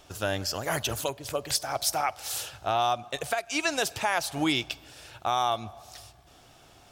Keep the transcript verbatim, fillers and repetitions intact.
things. I'm like, all right, Joe, focus, focus, stop, stop. Um, in fact, even this past week, um,